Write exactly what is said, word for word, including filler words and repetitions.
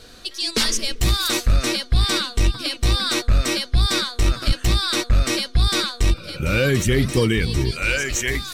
Que nós rebola, rebola, rebola, rebola, rebola, rebola. D J Toledo, D J